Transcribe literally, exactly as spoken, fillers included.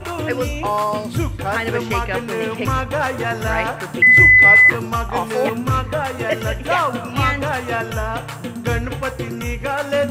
It was all kind of a shake-up when we picked rice for beef. Awful. And